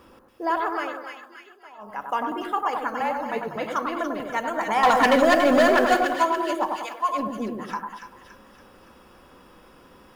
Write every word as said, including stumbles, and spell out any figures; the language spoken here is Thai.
แล้วทำไมกับตอนที่พี่เข้าไปครั้งแรกทำไมถึงไม่ทำให้มันเหมือนกันตั้งแต่แรกล่ะคะในเมื่อในเมื่อมันก็มีห้องที่มีสองห้องอื่นๆนะคะ